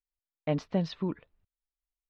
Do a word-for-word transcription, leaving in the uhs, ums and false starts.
Anstandsfuld